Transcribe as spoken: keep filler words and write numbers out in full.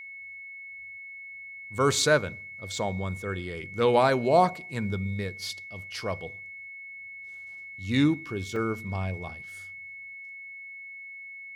Verse seven of Psalm one thirty-eight, though I walk in the midst of trouble, you preserve my life.